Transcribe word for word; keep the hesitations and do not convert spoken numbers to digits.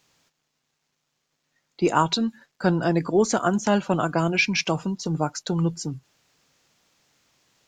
Die Arten können eine große Anzahl von organischen Stoffen zum Wachstum nutzen.